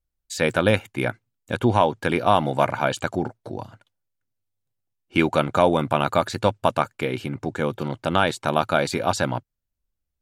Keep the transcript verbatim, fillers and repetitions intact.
seitä lehtiä ja tuhautteli aamuvarhaista kurkkuaan. Hiukan kauempana kaksi toppatakkeihin pukeutunutta naista lakaisi asema